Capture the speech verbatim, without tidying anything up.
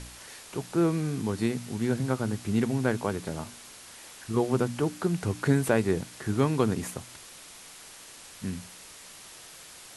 조금 뭐지 우리가 생각하는 비닐봉다리 과자 있잖아. 그거보다 조금 더 큰 사이즈 그건 거는 있어. 음.